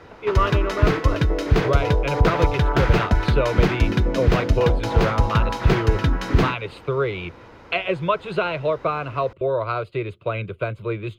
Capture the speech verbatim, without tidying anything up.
Line no matter what. Right, and it probably gets driven up. So maybe oh, Mike closes around minus two, minus three. As much as I harp on how poor Ohio State is playing defensively, this